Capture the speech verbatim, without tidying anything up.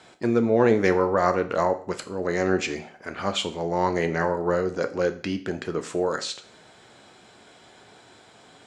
In the morning they were routed out with early energy and hustled along a narrow road that led deep into the forest.